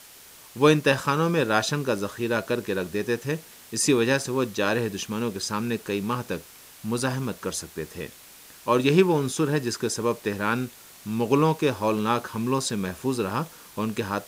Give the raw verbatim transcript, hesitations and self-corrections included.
وہ ان تہخانوں میں راشن کا ذخیرہ کر کے رکھ دیتے تھے، اسی وجہ سے وہ جارح دشمنوں کے سامنے کئی ماہ تک مزاحمت کر سکتے تھے، اور یہی وہ عنصر ہے جس کے سبب تہران مغلوں کے ہولناک حملوں سے محفوظ رہا اور ان کے ہاتھ